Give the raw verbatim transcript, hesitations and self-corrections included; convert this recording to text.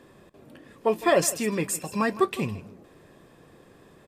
Well, first you mixed up my booking.